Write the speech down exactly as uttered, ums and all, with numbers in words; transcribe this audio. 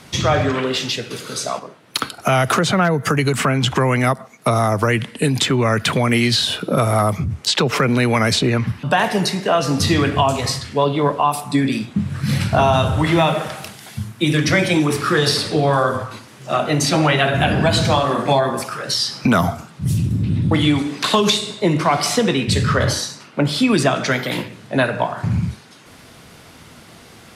Describe your relationship with Chris Albert. Uh, Chris and I were pretty good friends growing up, uh, right into our twenties. Uh, still friendly when I see him. Back in two thousand two in August, while you were off duty, uh, were you out either drinking with Chris or uh, in some way at a, at a restaurant or a bar with Chris? No. Were you close in proximity to Chris when he was out drinking and at a bar?